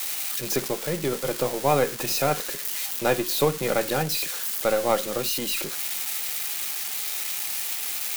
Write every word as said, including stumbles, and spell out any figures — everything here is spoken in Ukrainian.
Енциклопедію редагували десятки, навіть сотні радянських, переважно російських,